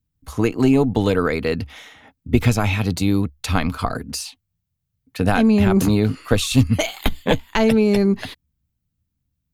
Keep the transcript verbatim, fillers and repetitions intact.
completely obliterated because I had to do time cards. Did that I mean, happen to you, Christian? I mean,